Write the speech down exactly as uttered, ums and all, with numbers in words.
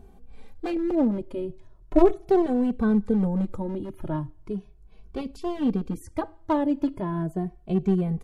Le monache portano i pantaloni come i frati, decide di scappare di casa e di